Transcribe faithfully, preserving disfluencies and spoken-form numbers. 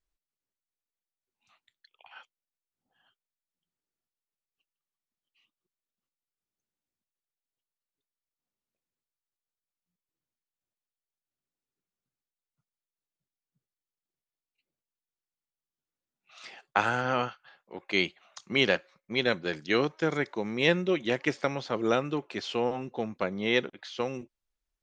Ah, ok. Mira, mira, Abdel, yo te recomiendo, ya que estamos hablando que son compañeros, son